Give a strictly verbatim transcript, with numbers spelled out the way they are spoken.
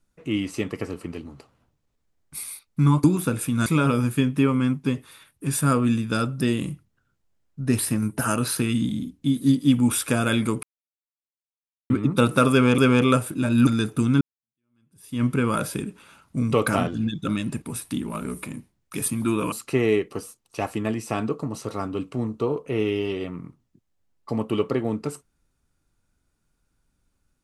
y siente que es el fin del mundo. No te usa al final. Claro, definitivamente esa habilidad de, de sentarse y, y, y- y buscar algo y ¿Mm? tratar de ver, de ver la, la luz del túnel siempre va a ser un cambio Total. netamente positivo, algo que, que sin duda va. Digamos que, pues ya finalizando, como cerrando el punto, eh, como tú lo preguntas,